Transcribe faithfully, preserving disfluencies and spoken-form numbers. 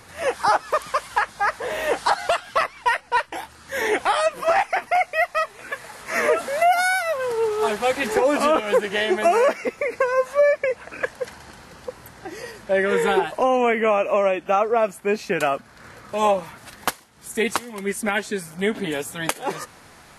I fucking told you there was a game in there. There goes that. Oh my god, alright, that wraps this shit up. Oh, stay tuned when we smash this new P S three.